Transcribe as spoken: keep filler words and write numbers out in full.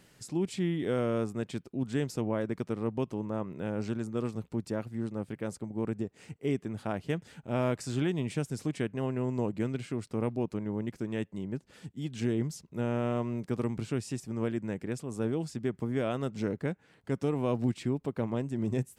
Случай, э, значит, у Джеймса Уайда, который работал на э, железнодорожных путях в южноафриканском городе Эйтенхахе. Э, к сожалению, несчастный случай отнял у него ноги. Он решил, что работу у него никто не отнимет. И Джеймс, э, которому пришлось сесть в инвалидное кресло, завел в себе павиана Джека, которого обучил по команде менять